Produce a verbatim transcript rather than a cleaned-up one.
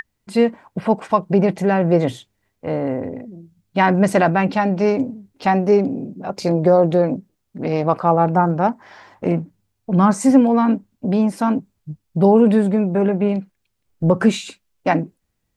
ufak ufak belirtiler verir. Ee, Yani mesela ben kendi kendi atıyorum gördüğüm e, vakalardan da e, narsizm olan bir insan doğru düzgün böyle bir bakış, yani